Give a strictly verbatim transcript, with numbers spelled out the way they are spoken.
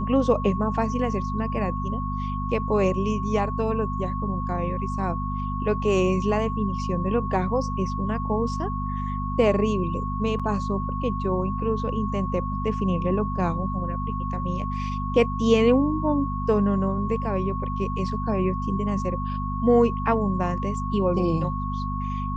Incluso es más fácil hacerse una queratina que poder lidiar todos los días con un cabello rizado. Lo que es la definición de los gajos es una cosa terrible. Me pasó porque yo incluso intenté pues, definirle los gajos a una primita mía que tiene un montononón de cabello porque esos cabellos tienden a ser muy abundantes y Sí, voluminosos.